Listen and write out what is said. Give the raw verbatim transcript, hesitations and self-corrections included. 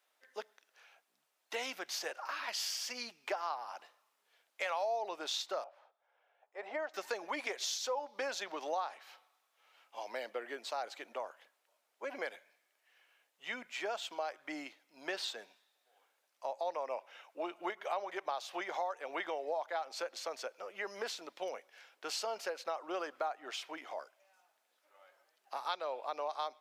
Look, David said, I see God in all of this stuff. And here's the thing, we get so busy with life. Oh man, better get inside, it's getting dark. Wait a minute. You just might be missing. Oh, oh no, no. We, we, I'm going to get my sweetheart and we're going to walk out and set the sunset. No, you're missing the point. The sunset's not really about your sweetheart. I, I know, I know. I'm,